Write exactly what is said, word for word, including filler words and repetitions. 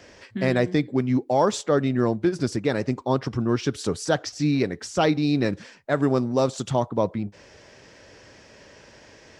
Mm-hmm. And I think when you are starting your own business, again, I think entrepreneurship's so sexy and exciting and everyone loves to talk about being